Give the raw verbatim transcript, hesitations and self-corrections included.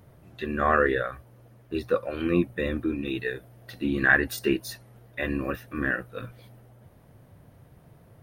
"Denaria" is the only bamboo native to the United States and North America.